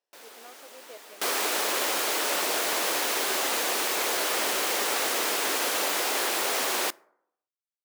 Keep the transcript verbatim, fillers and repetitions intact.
You can also do dipping.